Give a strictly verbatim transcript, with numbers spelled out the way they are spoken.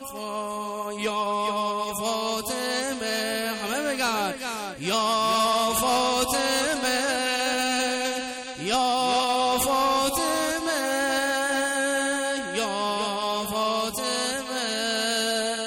یا فاطمه همه بگن یا فاطمه یا فاطمه یا فاطمه